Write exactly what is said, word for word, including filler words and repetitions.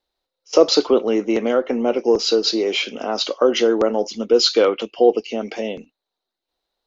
Subsequently, the American Medical Association asked R J Reynolds Nabisco to pull the campaign.